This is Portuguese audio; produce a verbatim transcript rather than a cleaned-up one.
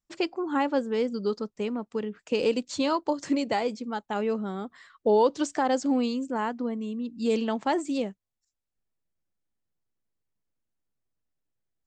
fiquei com raiva às vezes do doutor Tema, porque ele tinha a oportunidade de matar o Johan, outros caras ruins lá do anime, e ele não fazia.